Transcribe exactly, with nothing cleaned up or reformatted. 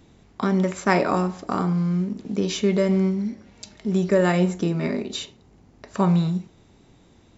on the side of um they shouldn't legalize gay marriage for me